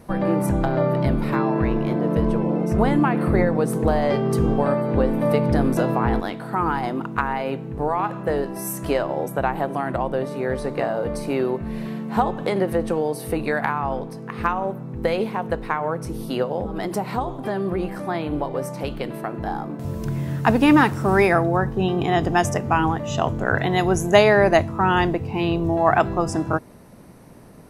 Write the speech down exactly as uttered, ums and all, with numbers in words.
Importance of empowering individuals. When my career was led to work with victims of violent crime, I brought those skills that I had learned all those years ago to help individuals figure out how they have the power to heal and to help them reclaim what was taken from them. I began my career working in a domestic violence shelter, and it was there that crime became more up close and personal.